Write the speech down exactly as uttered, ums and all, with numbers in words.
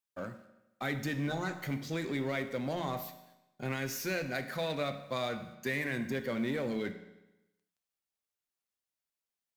I did not completely write them off, and I said, I called up uh, Dana and Dick O'Neill, who had